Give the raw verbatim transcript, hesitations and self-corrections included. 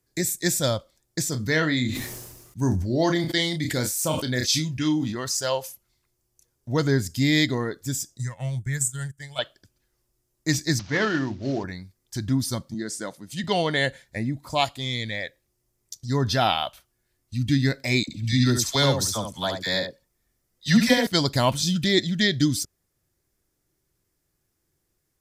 it's it's a it's a very rewarding thing because something that you do yourself, whether it's gig or just your own business or anything like that, it's, it's very rewarding to do something yourself. If you go in there and you clock in at your job, you do your eight, you do your twelve or something like that, you can feel accomplished. You did, you did do something.